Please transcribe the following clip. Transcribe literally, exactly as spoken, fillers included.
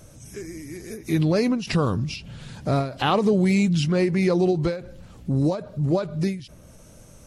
in layman's terms, uh, out of the weeds maybe a little bit, what what these